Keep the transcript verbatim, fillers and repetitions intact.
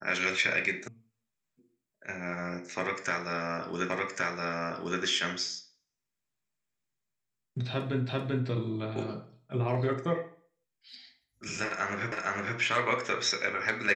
أشغال شاقة جدا. آه، اتفرجت على ولاد اتفرجت على ولاد الشمس. بتحب انت تحب انت ال- و... العربي اكتر؟ لا، انا بحب انا بحب الشعب اكتر، بس أنا بحب